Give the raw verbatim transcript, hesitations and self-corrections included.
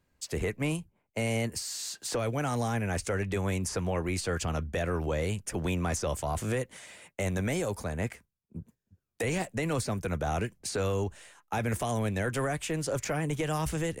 to hit me. And so I went online and I started doing some more research on a better way to wean myself off of it. And the Mayo Clinic, they ha- they know something about it. So I've been following their directions of trying to get off of it.